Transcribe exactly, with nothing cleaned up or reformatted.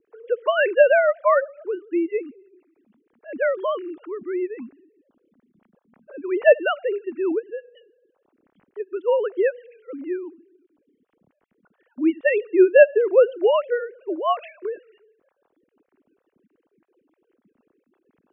to find that our heart was beating, and our lungs were breathing, and we had nothing to do with it. It was all a gift from you. We thank you that there was water to wash with.